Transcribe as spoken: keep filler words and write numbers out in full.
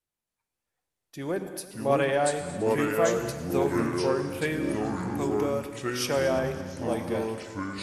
Diwynt, moreau, rhywfaint, ddwfn, rhyw, powdr, sioeau, Loegr.